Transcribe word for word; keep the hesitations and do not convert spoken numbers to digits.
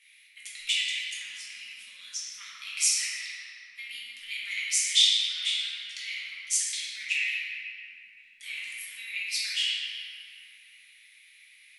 If the picture turns out as beautiful as I fondly expect, I may even put it in my exhibition collection under the title The September Dream. There, that's the very expression.